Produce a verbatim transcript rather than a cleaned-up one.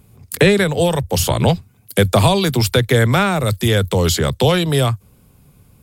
Eilen Orpo sanoi, että hallitus tekee määrätietoisia toimia